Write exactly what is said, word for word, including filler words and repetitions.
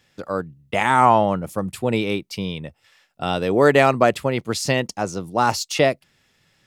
are down from twenty eighteen. Uh, they were down by twenty percent as of last check.